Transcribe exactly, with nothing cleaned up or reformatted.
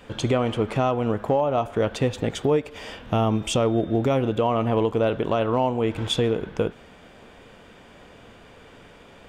to go into a car when required after our test next week. Um, so we'll, we'll go to the dyno and have a look at that a bit later on, where you can see that, that